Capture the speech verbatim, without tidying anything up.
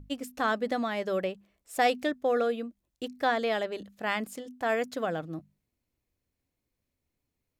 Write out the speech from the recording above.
League സ്ഥാപിതമായതോടെ cycle പോളോയും ഇക്കാലയളവിൽ ഫ്രാൻസിൽ തഴച്ചുവളർന്നു.